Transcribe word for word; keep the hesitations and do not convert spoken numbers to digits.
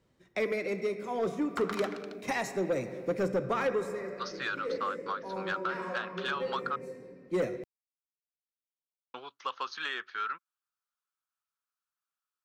Amen. And then cause you to be a castaway. Because the Bible says. Basıyorum saat maksimum ben. Ben pilav makarna. Yeah. Nohutla fasulye yapıyorum.